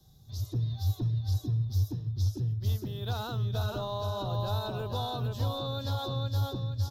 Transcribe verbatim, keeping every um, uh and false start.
میمیرم در آدر بام جونم